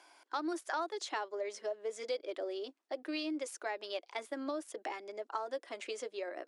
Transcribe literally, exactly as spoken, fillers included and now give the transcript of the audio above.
Almost all the travelers who have visited Italy agree in describing it as the most abandoned of all the countries of Europe.